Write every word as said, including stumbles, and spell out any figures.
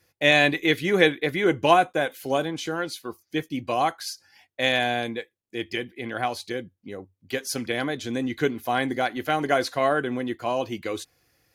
And if you had if you had bought that flood insurance for fifty bucks and it did in your house did, you know, get some damage, and then you couldn't find the guy, you found the guy's card, and when you called, he ghosted.